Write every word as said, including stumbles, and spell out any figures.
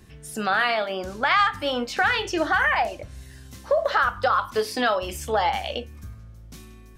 Smiling, laughing, trying to hide. Who hopped off the snowy sleigh?